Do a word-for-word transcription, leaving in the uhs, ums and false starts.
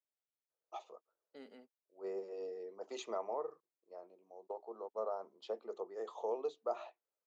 تحفة. إمم، إمم. وما فيش معمار، يعني الموضوع كلّه عبارة عن شكل طبيعي خالص بحت.